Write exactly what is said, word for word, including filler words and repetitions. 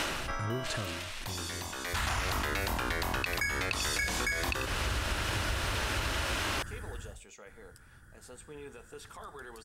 I will tell you the result. Cable adjusters right here. And since we knew that this carburetor was